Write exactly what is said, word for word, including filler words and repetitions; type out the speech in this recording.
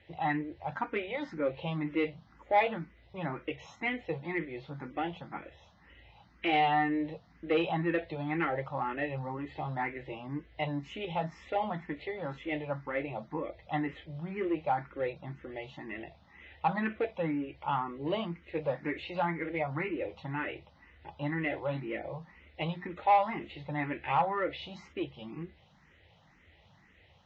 and a couple of years ago came and did quite a, you know, extensive interviews with a bunch of us. And they ended up doing an article on it in Rolling Stone magazine, and she had so much material, she ended up writing a book, and it's really got great information in it. I'm going to put the um, link to the, the she's on, going to be on radio tonight, uh, internet radio, and you can call in. She's going to have an hour of she speaking,